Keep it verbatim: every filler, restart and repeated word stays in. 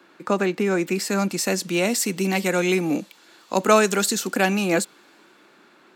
Δελτίο ειδήσεων της Ες Μπι Ες η Ντίνα Γερολίμου. Ο πρόεδρος της Ουκρανίας